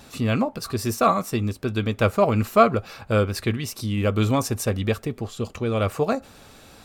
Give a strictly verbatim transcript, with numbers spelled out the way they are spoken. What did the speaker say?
finalement, parce que c'est ça, hein, c'est une espèce de métaphore, une fable, euh, parce que lui, ce qu'il a besoin, c'est de sa liberté pour se retrouver dans la forêt.